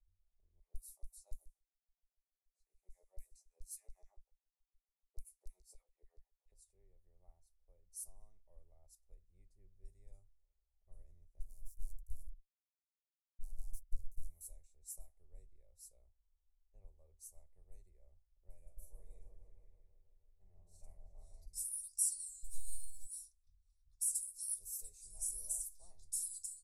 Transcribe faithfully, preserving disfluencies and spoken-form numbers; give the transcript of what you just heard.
It's from seven. So you can go right into the Zoom app, which brings up your history of your last played song or last played YouTube video or anything else like that. My last played thing was actually Slacker Radio, so it'll load Slacker Radio right up for you, and it'll start playing the station that you're last playing.